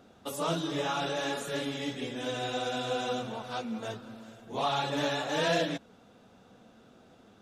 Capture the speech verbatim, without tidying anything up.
صل على سيدنا محمد وعلى آله